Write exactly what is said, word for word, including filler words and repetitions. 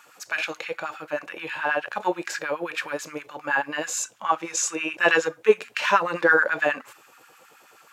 special kickoff event that you had a couple weeks ago, which was Maple Madness. Obviously, that is a big calendar event